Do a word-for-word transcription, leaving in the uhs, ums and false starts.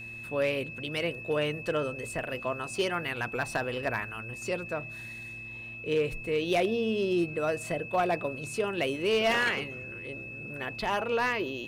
fue el primer encuentro donde se reconocieron en la Plaza Belgrano, ¿no es cierto? Este, y ahí lo acercó a la comisión la idea en, en una charla y